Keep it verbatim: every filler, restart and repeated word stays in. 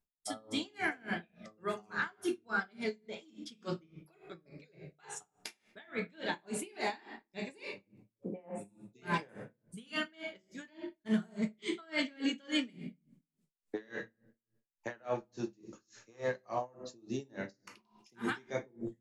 to dinner. Romantic one. Hey, chicos, discúlpenme, ¿qué les pasa? Very good. Hoy sí, ¿verdad? ¿Verdad que sí? Yes. Right. Díganme, student. No, oye, Joelito, dime. Here, here out to di- here out to dinner. Ajá. Significa como